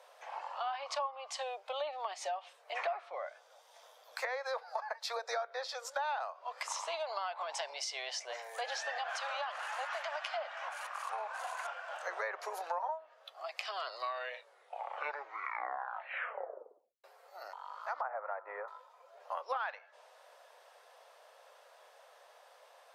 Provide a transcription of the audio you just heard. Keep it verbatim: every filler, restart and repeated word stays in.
Uh, he told me to believe in myself and go for it. Okay, then why aren't you at the auditions now? Well, because Steve and Mark won't take me seriously. They just think I'm too young. They think I'm a kid. Well, are you ready to prove them wrong? I can't, Murray. Hmm, I might have an idea. Oh, Lonnie.